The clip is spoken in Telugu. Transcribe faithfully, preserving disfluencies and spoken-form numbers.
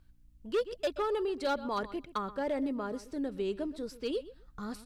గిగ్ ఎకానమీ జాబ్ మార్కెట్ ఆకారాన్ని మారుస్తున్న వేగం చూస్తే ఆశ్చర్యం.